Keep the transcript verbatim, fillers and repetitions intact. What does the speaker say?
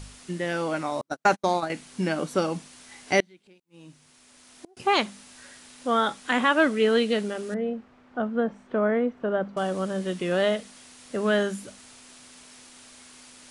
know and all that. That's all I know. So educate me. Okay. Well, I have a really good memory of this story, so that's why I wanted to do it. It was